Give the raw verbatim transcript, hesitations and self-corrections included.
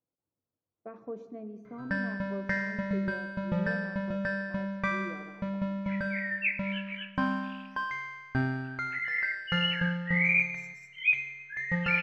و خوشنویسان و نقاشان به یادگیری نقاشی خط روی آوردند.